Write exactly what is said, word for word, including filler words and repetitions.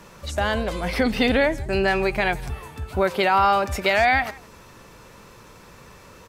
Span on my computer, and then we kind of work it out together.